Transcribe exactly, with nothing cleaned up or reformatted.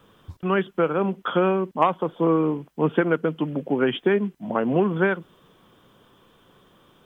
Noi sperăm că asta să însemne pentru bucureșteni mai mult verde,